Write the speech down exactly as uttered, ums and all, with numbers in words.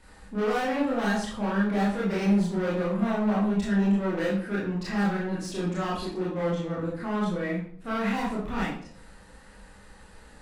Arriving at the last corner, Gaffer bade his boy go home while he turned into a red-curtained tavern that stood dropsically bulging over the causeway for a half a pint.